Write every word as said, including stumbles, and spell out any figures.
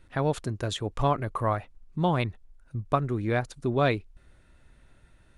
How often does your partner cry, "Mine," and bundle you out of the way?